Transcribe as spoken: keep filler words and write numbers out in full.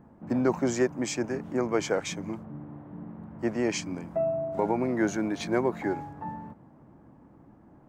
bin dokuz yüz yetmiş yedi yılbaşı akşamı. Yedi yaşındayım. Babamın gözünün içine bakıyorum.